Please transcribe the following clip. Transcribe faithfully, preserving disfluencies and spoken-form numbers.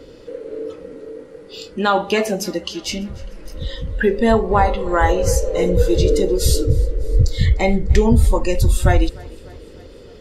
Now get into the kitchen, prepare white rice and vegetable soup, and don't forget to fry it.